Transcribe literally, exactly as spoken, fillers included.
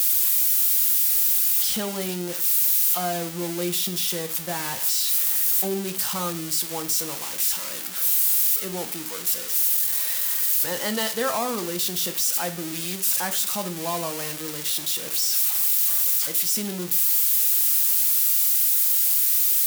killing a relationship that only comes once in a lifetime. It won't be worth it. And, and that there are relationships, I believe, I actually call them La La Land relationships. If you've seen the movie,